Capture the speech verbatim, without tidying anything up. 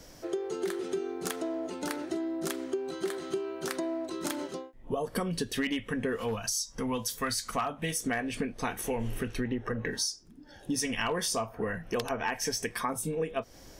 Welcome to three D Printer O S, the world's first cloud-based management platform for three D printers. Using our software, you'll have access to constantly up